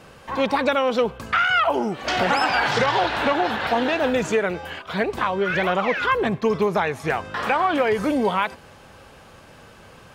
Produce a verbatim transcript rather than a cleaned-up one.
就他在那边说，嗷，然后然后旁边的那些人很讨厌这样，然后他们都都在笑，然后有一个女孩。